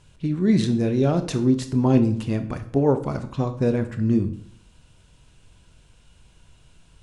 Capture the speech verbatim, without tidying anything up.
He reasoned that he ought to reach the mining camp by four or five o'clock that afternoon.